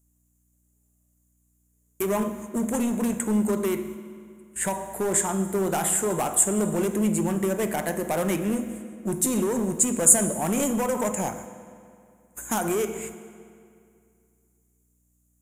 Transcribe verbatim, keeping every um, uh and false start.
এবং উপরি উপরি ঠুনকোতে সখ্য শান্ত দাস্য বাৎসল্য বলে তুমি জীবনটা এভাবে কাটাতে পারো না। এগুলি উঁচি লোক উঁচি পছন্দ, অনেক বড় কথা। আগে